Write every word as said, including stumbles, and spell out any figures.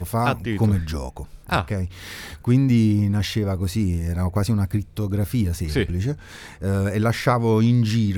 fa come gioco, ah. ok? Quindi nasceva così, era quasi una crittografia semplice, sì. eh, e lasciavo in giro